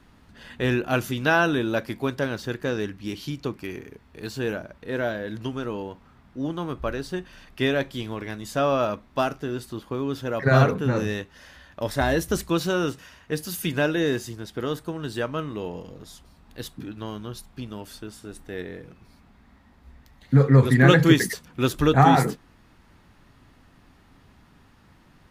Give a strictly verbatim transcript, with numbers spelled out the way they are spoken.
El, al final, en la que cuentan acerca del viejito, que ese era, era el número uno, me parece, que era quien organizaba parte de estos juegos, era Claro, parte claro. de... O sea, estas cosas, estos finales inesperados, ¿cómo les llaman? Los... esp- no, no spin-offs, es este... Lo- los Los plot finales que te... twists, los plot twists. Claro,